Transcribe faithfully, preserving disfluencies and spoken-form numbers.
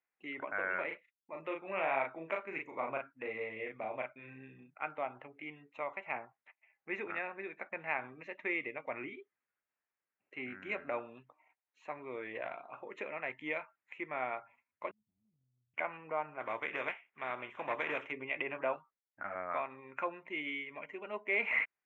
Thì bọn tôi cũng À. vậy, bọn tôi cũng là cung cấp cái dịch vụ bảo mật để bảo mật, ừm, an toàn thông tin cho khách hàng. Ví dụ À. nhá, ví dụ các ngân hàng nó sẽ thuê để nó quản lý. Thì ký hợp Ừm. đồng xong rồi, à, hỗ trợ nó này kia, khi mà có cam đoan là bảo vệ được ấy, mà mình không bảo vệ được thì mình lại đền hợp đồng, Ờ. còn không thì mọi thứ vẫn ô kê.